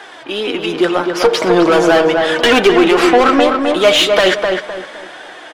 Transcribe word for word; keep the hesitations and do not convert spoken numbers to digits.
и видела собственными глазами. Люди были в форме, я считаю,